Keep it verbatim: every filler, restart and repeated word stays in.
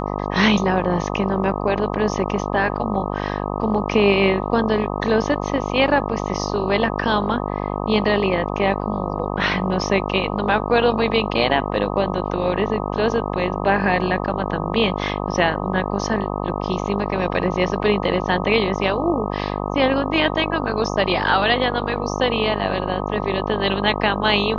Ay, la verdad es que no me acuerdo, pero sé que estaba como, como que cuando el closet se cierra, pues se sube la cama y en realidad queda como, ah, no sé qué, no me acuerdo muy bien qué era, pero cuando tú abres el closet puedes bajar la cama también. O sea, una cosa loquísima que me parecía súper interesante que yo decía, uh, si algún día tengo me gustaría. Ahora ya no me gustaría, la verdad, prefiero tener una cama ahí